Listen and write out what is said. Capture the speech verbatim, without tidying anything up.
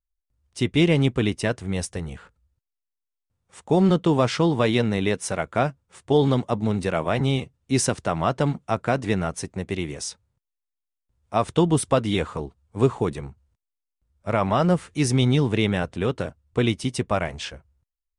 Теперь они полетят вместо них. В комнату вошел военный лет сорока, в полном обмундировании и с автоматом А К двенадцать наперевес. Автобус подъехал, выходим. Романов изменил время отлета, полетите пораньше.